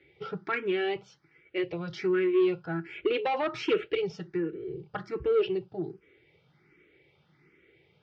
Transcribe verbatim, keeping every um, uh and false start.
понять этого человека, либо вообще, в принципе, противоположный пол.